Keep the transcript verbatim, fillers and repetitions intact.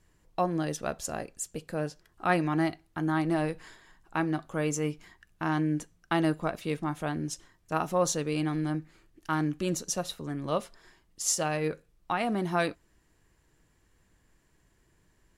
on those websites, because I'm on it and I know I'm not crazy, and I know quite a few of my friends that have also been on them and been successful in love. So I am in hope